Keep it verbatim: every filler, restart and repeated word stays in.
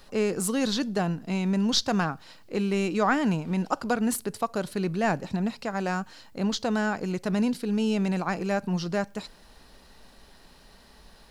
صغير جدا من مجتمع اللي يعاني من أكبر نسبة فقر في البلاد. إحنا بنحكي على مجتمع اللي ثمانين بالمئة من العائلات موجودات تحت